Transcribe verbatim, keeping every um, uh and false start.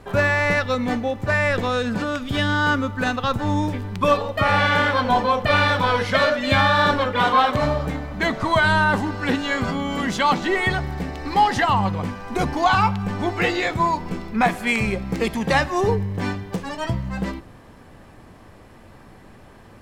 Père, mon beau-père, je viens me plaindre à vous. Beau-père, mon beau-père, je viens me plaindre à vous. De quoi vous plaignez-vous, Jean-Gilles? Mon gendre. De quoi vous plaignez-vous? Ma fille est tout à vous.